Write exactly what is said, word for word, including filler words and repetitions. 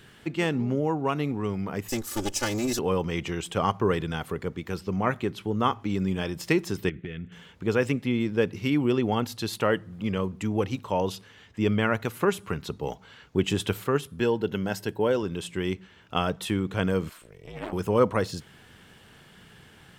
Again, more running room, I think, for the Chinese oil majors to operate in Africa, because the markets will not be in the United States as they've been. Because I think the, that he really wants to start, you know, do what he calls the America First principle, which is to first build a domestic oil industry uh, to kind of, with oil prices